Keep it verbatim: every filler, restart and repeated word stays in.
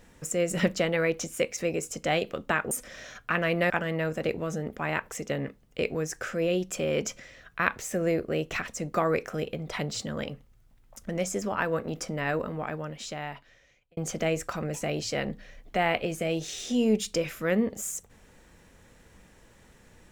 I've generated six figures to date, but that was, and I know, and I know that it wasn't by accident. It was created absolutely categorically intentionally. And this is what I want you to know and what I want to share in today's conversation. There is a huge difference